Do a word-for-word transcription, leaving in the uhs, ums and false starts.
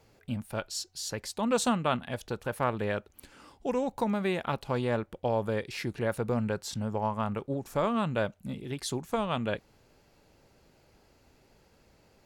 inför sextonde söndagen efter trefaldighet, och då kommer vi att ha hjälp av Kyrkliga förbundets nuvarande ordförande, riksordförande